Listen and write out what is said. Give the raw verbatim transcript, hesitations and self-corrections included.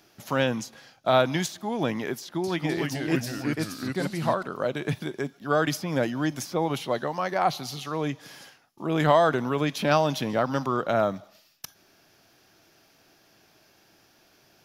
Friends, uh, new schooling. It's schooling. schooling it's it's, it's, it's going to be harder, right? It, it, it, you're already seeing that. You read the syllabus, you're like, oh my gosh, this is really, really hard and really challenging. I remember um,